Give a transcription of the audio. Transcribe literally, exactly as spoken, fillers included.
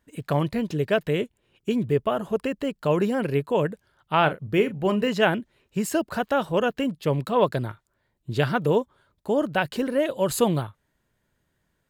ᱮᱠᱟᱣᱩᱱᱴᱮᱱᱴ ᱞᱮᱠᱟᱛᱮ, ᱤᱧ ᱵᱮᱯᱟᱨ ᱦᱚᱛᱮᱛᱮ ᱠᱟᱹᱣᱰᱤᱭᱟᱱ ᱨᱮᱠᱚᱨᱰ ᱟᱨ ᱵᱮᱼᱵᱚᱱᱫᱮᱡᱟᱱ ᱦᱤᱥᱟᱹᱵ ᱠᱷᱟᱛᱟ ᱦᱚᱨᱟᱛᱮᱧ ᱪᱚᱢᱠᱟᱣ ᱟᱠᱟᱱᱟ ᱡᱟᱦᱟᱸ ᱫᱚ ᱠᱚᱨ ᱫᱟᱹᱠᱷᱤᱞ ᱨᱮᱭ ᱚᱨᱥᱚᱝᱼᱟ ᱾